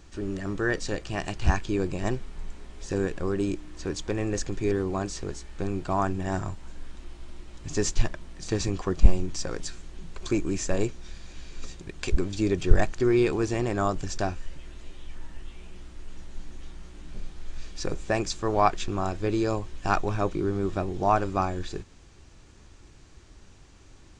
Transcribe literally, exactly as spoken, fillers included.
renumber it so it can't attack you again. So it already, so it's been in this computer once, so it's been gone now. It's just, it's just in Cortana, so it's completely safe. It gives you the directory it was in and all the stuff. So thanks for watching my video. That will help you remove a lot of viruses.